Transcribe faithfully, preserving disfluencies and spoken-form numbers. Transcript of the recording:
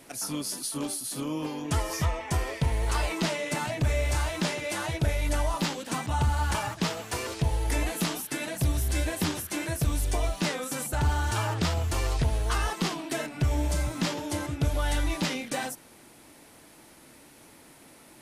Sus, sus, sus. I may, I may, I may, I may 나와 붙어봐. 그래 sus, 그래 sus, 그래 sus, 그래 sus porque usas a Apunga no, no, no Miami Big That's